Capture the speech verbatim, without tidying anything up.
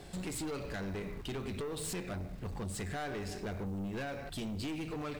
que he sido alcalde, quiero que todos sepan, los concejales, la comunidad, quien llegue como alcalde,